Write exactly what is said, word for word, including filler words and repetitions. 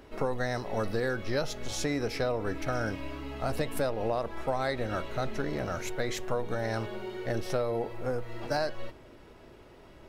program or there just to see the shuttle return, I think felt a lot of pride in our country and our space program. And so uh, that